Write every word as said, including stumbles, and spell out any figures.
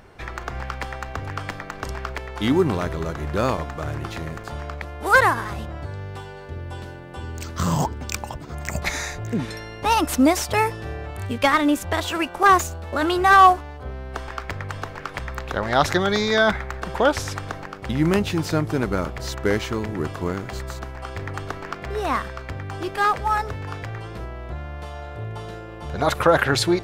You wouldn't like a lucky dog by any chance? Would I? Thanks, mister. You got any special requests, let me know. Can we ask him any uh, requests? You mentioned something about special requests. Yeah. You got one? The Nutcracker Suite